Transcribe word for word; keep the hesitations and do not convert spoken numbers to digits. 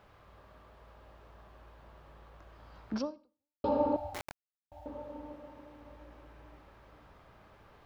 джой